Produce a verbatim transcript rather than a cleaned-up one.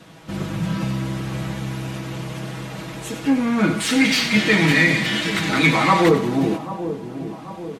숲에는 풀이 죽기 때문에 양이 많아 보여도